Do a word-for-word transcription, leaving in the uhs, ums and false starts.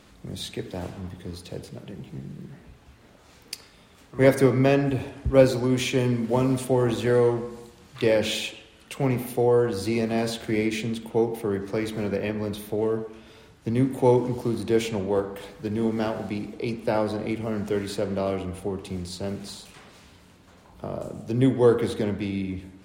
I'm going to skip that one because Ted's not in here. We have to amend Resolution one forty dash twenty-four Z N S Creations quote for replacement of the Ambulance four. The new quote includes additional work. The new amount will be eight thousand eight hundred thirty-seven dollars and fourteen cents. Uh, the new work is going to be